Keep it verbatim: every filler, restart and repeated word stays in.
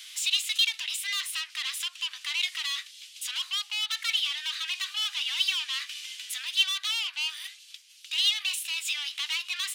知りすぎるとリスナーさんからそっぽ向かれるから、その方向ばかりやるのはめた方が良いような。紬はどう思う？っていうメッセージをいただいてます。